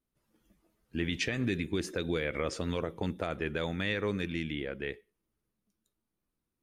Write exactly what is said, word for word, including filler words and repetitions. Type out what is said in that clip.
Le vicende di questa guerra sono raccontate da Omero nell'Iliade.